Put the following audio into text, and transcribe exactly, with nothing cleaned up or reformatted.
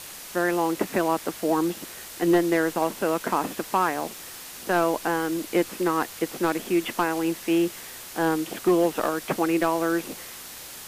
very long to fill out the forms, and then there's also a cost to file. So um, it's not it's not a huge filing fee. Um, schools are twenty dollars